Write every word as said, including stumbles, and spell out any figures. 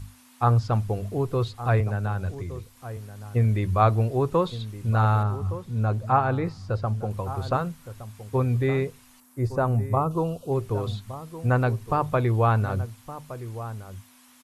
ang sampung utos ay nananatili. Hindi bagong utos na nag-aalis sa sampung kautusan, kundi isang bagong utos na nagpapaliwanag